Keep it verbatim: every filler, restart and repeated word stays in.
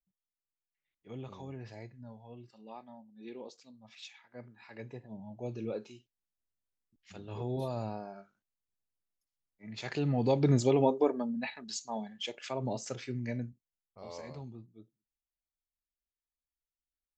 يقول لك هو مم. اللي ساعدنا وهو اللي طلعنا، ومن غيره اصلا ما فيش حاجه من الحاجات دي هتبقى موجوده دلوقتي. فاللي هو بالظبط. يعني شكل الموضوع بالنسبه لهم اكبر من ان احنا بنسمعه، يعني شكل فعلا مؤثر فيهم جامد او اه. ساعدهم ب- ب-